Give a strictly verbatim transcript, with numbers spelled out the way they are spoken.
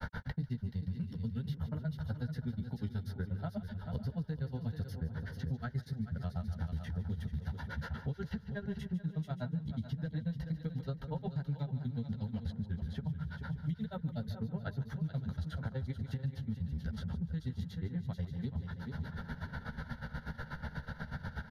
이런 집안한 자체를 입고 오셨으면 어서오세요 하셨으면 지금 와 있습니다. 지금 오십니다. 오늘 택배를 주문하는 이 기다리는 택배보다 더 반가운 분들도 말씀드리죠. 미남 가수로 아주 풍남 가수 가야기 주제는 팀입니다. 홈페이지 제일 많이